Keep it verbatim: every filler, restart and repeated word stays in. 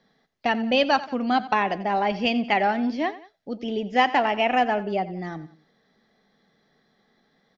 També va formar part de l'agent taronja utilitzat a la Guerra del Vietnam.